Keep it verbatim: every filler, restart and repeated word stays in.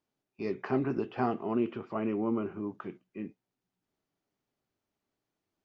He had come to the town only to find a woman who could in